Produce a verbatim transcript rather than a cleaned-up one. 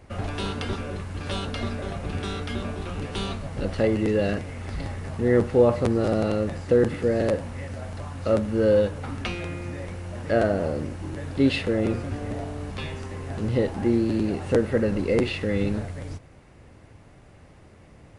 That's how you do that. You're going to pull off on the third fret of the uh, D string and hit the third fret of the A string